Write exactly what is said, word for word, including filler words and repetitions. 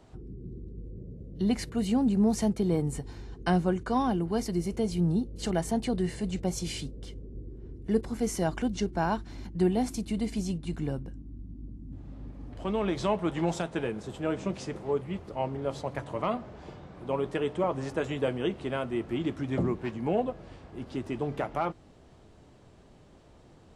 L'explosion du mont Saint Helens, un volcan à l'ouest des États-Unis, sur la ceinture de feu du Pacifique. Le professeur Claude Jopard de l'Institut de physique du globe. Prenons l'exemple du mont Saint Helens. C'est une éruption qui s'est produite en mille neuf cent quatre-vingts dans le territoire des États-Unis d'Amérique, qui est l'un des pays les plus développés du monde et qui était donc capable